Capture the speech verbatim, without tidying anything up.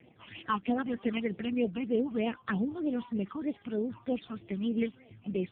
acaba de obtener el premio B B V A a uno de los mejores productos sostenibles de